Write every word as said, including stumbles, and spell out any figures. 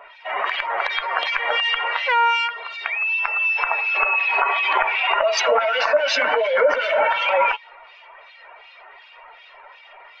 That's quite a question for you, isn't it?